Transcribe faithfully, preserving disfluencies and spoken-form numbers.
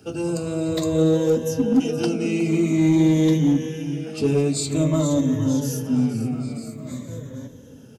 میدونی که عشق من هستی